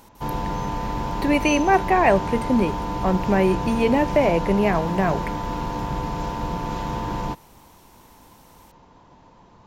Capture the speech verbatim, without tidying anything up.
Dwi ddim ar gael pryd hynny, ond mae un ar ddeg yn iawn nawr.